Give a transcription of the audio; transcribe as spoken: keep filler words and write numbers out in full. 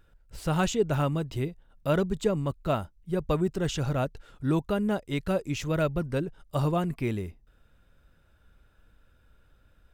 सहाशे दहा मध्ये अरबच्या मक्का या पवित्र शहरात लोकांना एका ईश्वराबद्दल अहवान केले.